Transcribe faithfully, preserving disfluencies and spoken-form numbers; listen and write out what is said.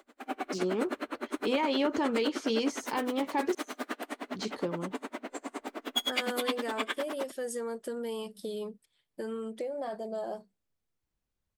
E aí eu também fiz a minha cabeceira de cama. Ah, legal. Eu queria fazer uma também aqui. Eu não tenho nada na,